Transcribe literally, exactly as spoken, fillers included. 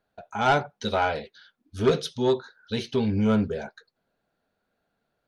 A drei Würzburg Richtung Nürnberg.